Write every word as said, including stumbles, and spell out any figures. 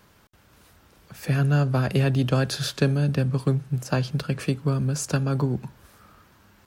Ferner war er die deutsche Stimme der berühmten Zeichentrickfigur Mister Magoo.